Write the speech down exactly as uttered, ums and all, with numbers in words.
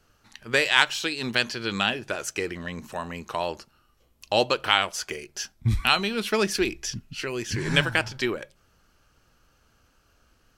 They actually invented a night at that skating ring for me called All But Kyle Skate. I mean, it was really sweet. It was really sweet. I never got to do it.